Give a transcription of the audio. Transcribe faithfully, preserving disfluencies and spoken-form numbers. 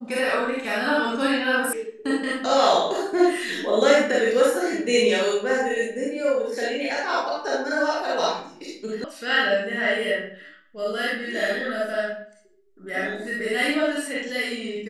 كده يقول لِك يعني أنا غلطان إن أنا بس آه، والله أنت بتوسّخ الدنيا وتبهدل الدنيا وبتخلّيني أتعب أكتر ما أنا واقفة لوحدي. فعلًا دي حقيقة، والله بيتعبونا فعلًا، يعني إمم. بتبقي نايمة تصحي تلاقي